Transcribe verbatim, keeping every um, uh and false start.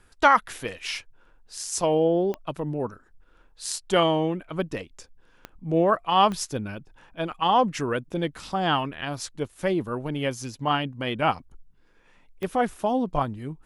Stockfish, soul of a mortar, stone of a date. More obstinate and obdurate than a clown asked a favor when he has his mind made up. If I fall upon you,